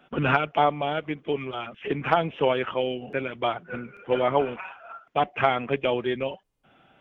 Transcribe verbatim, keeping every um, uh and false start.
ปัญหาตามมาเป็นต้นว่าเส้นทางซอยเขาแต่ละบาทนั้นเพราะว่าเฮาตัดทางเขาเจ้าเด้เนาะ